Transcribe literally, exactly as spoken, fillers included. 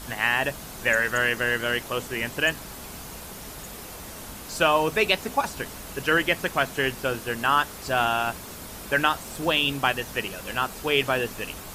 had very, very, very, very close to the incident. So they get sequestered. The jury gets sequestered, so they're not uh, they're not swayed by this video. They're not swayed by this video.